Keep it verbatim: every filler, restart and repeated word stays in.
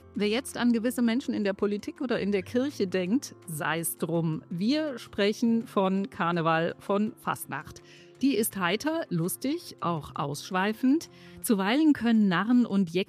Wer jetzt an gewisse Menschen in der Politik oder in der Kirche denkt, sei es drum. Wir sprechen von Karneval, von Fastnacht. Die ist heiter, lustig, auch ausschweifend. Zuweilen können Narren und Jecken